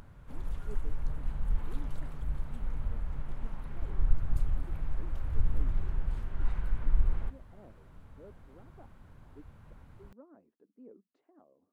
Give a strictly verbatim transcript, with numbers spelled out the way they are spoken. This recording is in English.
Her brother has just arrived at the hotel.